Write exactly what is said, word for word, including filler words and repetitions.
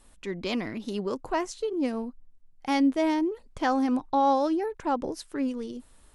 After dinner he will question you, and then tell him all your troubles freely.